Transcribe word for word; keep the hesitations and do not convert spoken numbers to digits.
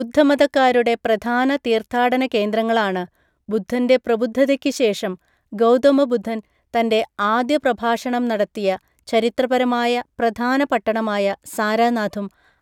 ബുദ്ധമതക്കാരുടെ പ്രധാന തീർത്ഥാടന കേന്ദ്രങ്ങളാണ് ബുദ്ധന്റെ പ്രബുദ്ധതയ്ക്ക് ശേഷം ഗൗതമബുദ്ധൻ തന്റെ ആദ്യ പ്രഭാഷണം നടത്തിയ ചരിത്രപരമായ പ്രധാന പട്ടണമായ സാരനാഥും,